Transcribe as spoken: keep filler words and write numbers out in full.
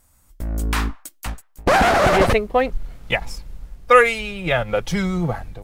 Racing point? Yes. Three and a two and a